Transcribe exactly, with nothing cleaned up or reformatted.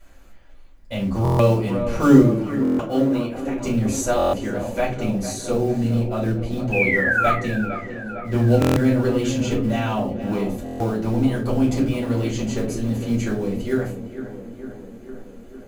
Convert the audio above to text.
and grow and improve, you're not only affecting yourself, you're affecting so many other people. You're affecting the woman you're in a relationship now with, or the woman you're going to be in relationships in the future with. You're